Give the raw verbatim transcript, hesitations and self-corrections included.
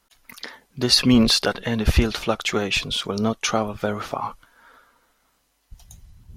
This means that any field fluctuations will not travel very far.